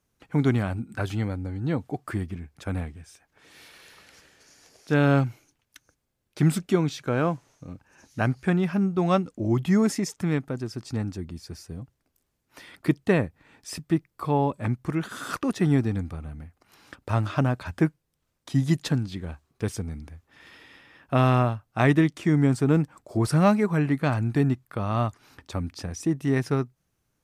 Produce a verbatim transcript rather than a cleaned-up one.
형돈이 나중에 만나면요 꼭 그 얘기를 전해야겠어요. 자, 김숙경 씨가요. 어, 남편이 한동안 오디오 시스템에 빠져서 지낸 적이 있었어요. 그때 스피커 앰프를 하도 쟁여대는 바람에 방 하나 가득 기기천지가 됐었는데 아, 아이들 키우면서는 고상하게 관리가 안 되니까 점차 씨디에서